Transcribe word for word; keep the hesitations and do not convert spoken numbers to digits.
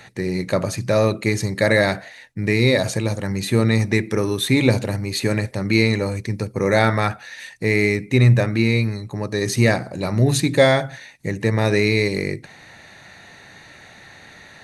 este, capacitado que se encarga de hacer las transmisiones, de producir las transmisiones también, los distintos programas. Eh, tienen también, como te decía, la música, el tema de